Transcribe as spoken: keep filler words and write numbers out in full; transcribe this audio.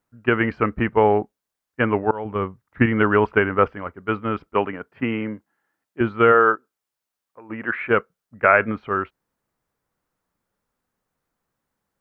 giving some people in the world of treating their real estate investing like a business, building a team. Is there a leadership guidance or